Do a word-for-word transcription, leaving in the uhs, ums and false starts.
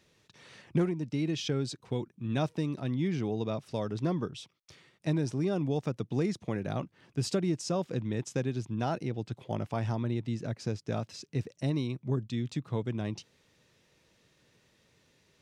noting the data shows, quote, nothing unusual about Florida's numbers. And as Leon Wolf at The Blaze pointed out, the study itself admits that it is not able to quantify how many of these excess deaths, if any, were due to COVID nineteen.